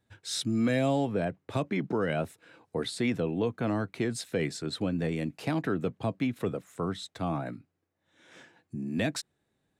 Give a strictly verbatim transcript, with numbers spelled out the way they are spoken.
smell that puppy breath, or see the look on our kids' faces when they encounter the puppy for the first time. Next